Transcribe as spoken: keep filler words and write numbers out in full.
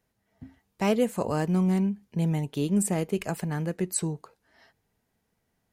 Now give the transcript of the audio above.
Beide Verordnungen nehmen gegenseitig aufeinander Bezug.